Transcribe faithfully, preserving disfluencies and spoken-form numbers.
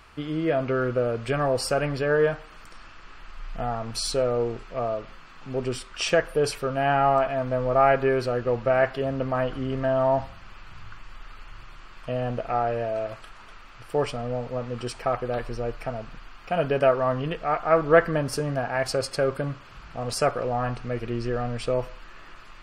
E E under the general settings area. Um, so uh, we'll just check this for now, and then what I do is I go back into my email, and I uh, unfortunately won't let me just copy that because I kind of kind of did that wrong. You, I, I would recommend sending that access token on a separate line to make it easier on yourself.